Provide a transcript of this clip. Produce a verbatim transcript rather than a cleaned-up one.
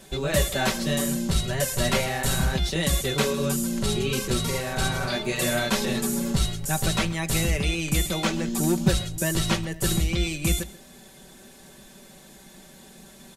ሕይወታችን መጠለያችን ትሁን ኢትዮጵያ ሀገራችን ናፈቀኝ ሀገሬ የተወለድኩበት በልጅነት እድሜ